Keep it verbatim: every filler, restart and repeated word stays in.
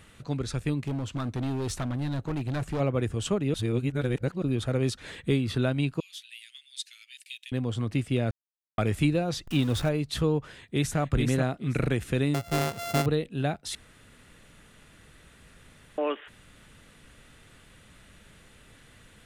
Conversación que hemos mantenido esta mañana con Ignacio Álvarez Osorio, redactor de Estudios Árabes e Islámicos. Le llamamos cada vez que tenemos noticias parecidas y nos ha hecho esta primera esta, esta. referencia sobre la...